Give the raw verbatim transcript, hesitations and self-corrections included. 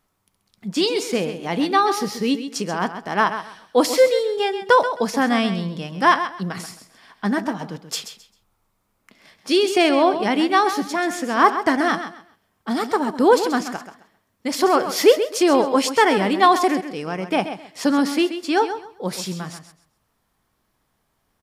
人生やり直すスイッチがあったら、押す人間と押さない人間がいます。あなたはどっち？人生をやり直すチャンスがあったら、あなたはどうしますか？で、そのスイッチを押したらやり直せるって言われて、そのスイッチを押します。